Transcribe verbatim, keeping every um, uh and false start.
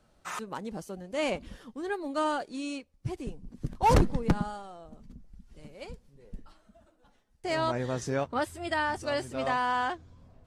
많이 봤었는데 오늘은 뭔가 이 패딩 어이구야 네. 네. 네. 많이 봤어요. 고맙습니다. 수고하셨습니다.